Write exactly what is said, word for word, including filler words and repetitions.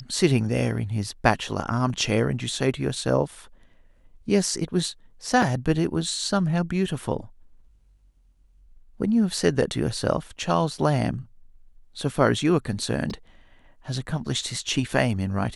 sitting there in his bachelor armchair, and you say to yourself, yes, it was sad, but it was somehow beautiful. When you have said that to yourself, Charles Lamb, so far as you are concerned, has accomplished his chief aim in writing